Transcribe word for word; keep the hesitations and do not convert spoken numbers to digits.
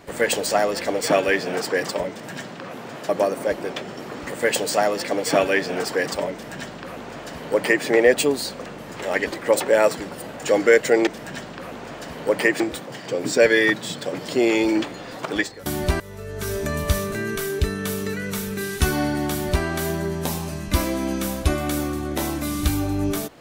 Professional sailors come and sail these in their spare time. By the fact that professional sailors come and sail these in their spare time. What keeps me in Etchells? I get to cross bows with John Bertrand. What keeps me? John Savage, Tom King, the list goes.